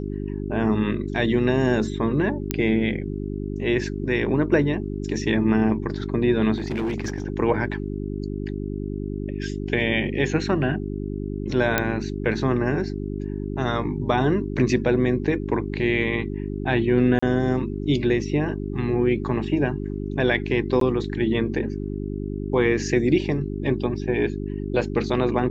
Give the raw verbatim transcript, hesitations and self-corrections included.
Um, hay una zona que es de una playa que se llama Puerto Escondido, no sé si lo ubiques, que está por Oaxaca. Este, esa zona, las personas um, van principalmente porque hay una iglesia muy conocida a la que todos los creyentes pues se dirigen. Entonces las personas van